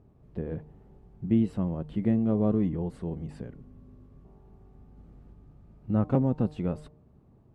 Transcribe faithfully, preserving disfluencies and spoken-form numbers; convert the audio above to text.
ってB さんは機嫌が悪い様子を見せる。仲間たちが